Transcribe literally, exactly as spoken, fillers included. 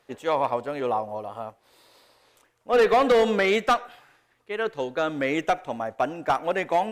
主學校校長要鬧我啦嚇！我哋講到美德，基督徒嘅美德同埋品格，我哋講